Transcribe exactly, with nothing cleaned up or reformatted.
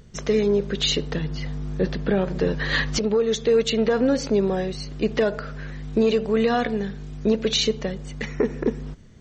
Состояние подсчитать. Это правда. Тем более, что я очень давно снимаюсь. И так нерегулярно не подсчитать.